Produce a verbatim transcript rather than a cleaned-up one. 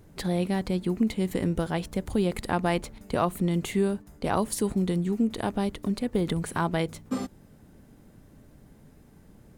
Träger der Jugendhilfe im Bereich der Projektarbeit, der offenen Tür, der aufsuchenden Jugendarbeit und der Bildungsarbeit.